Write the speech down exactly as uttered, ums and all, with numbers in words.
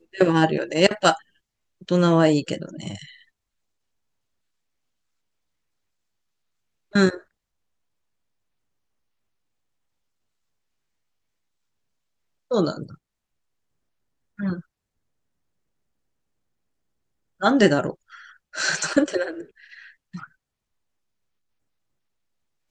ではあるよね。やっぱ、大人はいいけどね。うん、そうなんだ。うん。なんでだろう。なんでなんだ。